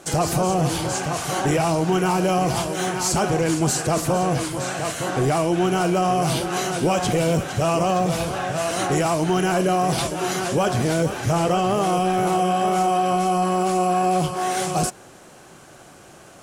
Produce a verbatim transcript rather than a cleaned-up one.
مصطفى يوم على صدر المصطفى، يوم على وجه الثرى، يوم على وجه الثرى.